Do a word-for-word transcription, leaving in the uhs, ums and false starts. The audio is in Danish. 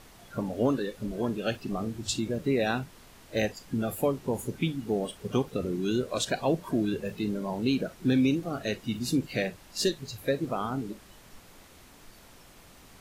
kommer rundt, og jeg kommer rundt i rigtig mange butikker, det er, at når folk går forbi vores produkter derude og skal afkode, at det er med magneter, med mindre at de ligesom kan selv kan tage fat i varen,